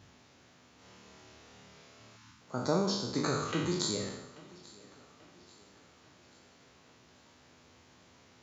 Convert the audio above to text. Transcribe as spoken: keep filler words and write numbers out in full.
потому что ты как в тупике